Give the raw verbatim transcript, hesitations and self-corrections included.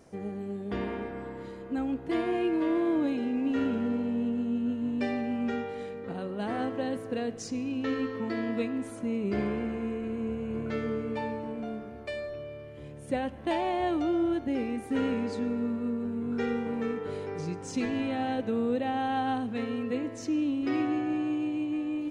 Não tenho em mim palavras para te convencer. Se até o desejo de te adorar vem de ti,